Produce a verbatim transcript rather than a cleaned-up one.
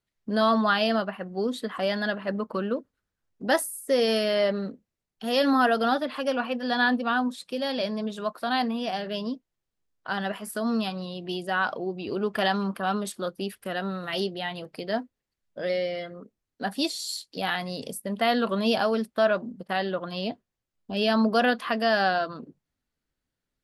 نوع معين ما بحبوش، الحقيقة ان انا بحب كله. بس آم، هي المهرجانات الحاجة الوحيدة اللي انا عندي معاها مشكلة، لان مش بقتنع ان هي اغاني. انا بحسهم يعني بيزعقوا وبيقولوا كلام كمان مش لطيف، كلام عيب يعني وكده. آم، مفيش يعني استمتاع الأغنية أو الطرب بتاع الأغنية. هي مجرد حاجة